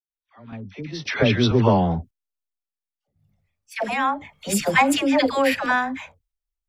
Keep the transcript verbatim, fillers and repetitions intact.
are my biggest treasures of all. 小朋友，你喜欢今天的故事吗？